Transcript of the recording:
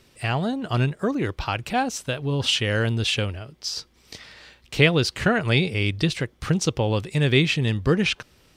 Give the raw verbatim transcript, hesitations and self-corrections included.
Allen on an earlier podcast that we'll share in the show notes. Cale is currently a district principal of innovation in British